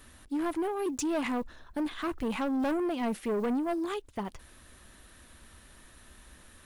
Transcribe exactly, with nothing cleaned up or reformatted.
You have no idea how unhappy, how lonely I feel when you are like that.